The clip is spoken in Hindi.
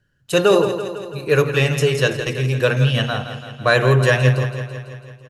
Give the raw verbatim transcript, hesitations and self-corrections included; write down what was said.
चलो एरोप्लेन से ही चलते हैं क्योंकि गर्मी है ना, बाय रोड जाएंगे तो